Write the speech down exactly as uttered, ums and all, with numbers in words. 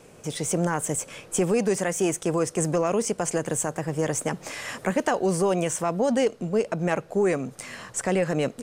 две тысячи семнадцать. Ці выйдуць расійскія войскі з Беларусі пасля трыццатага верасня. Пра гэта ў зоне свабоды мы абмяркуем з калегамі.